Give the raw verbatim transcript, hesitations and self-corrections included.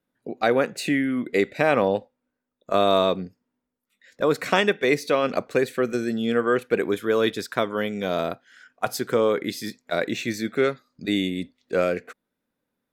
I went to a panel um, that was kind of based on A Place Further Than the Universe, but it was really just covering uh, Atsuko Ishi- uh, Ishizuka, the uh,